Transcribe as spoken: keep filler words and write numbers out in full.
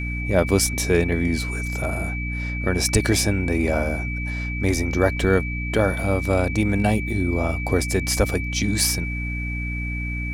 Yeah, I've listened to interviews with uh, Ernest Dickerson, the uh, amazing director of of uh, Demon Knight, who uh, of course did stuff like Juice and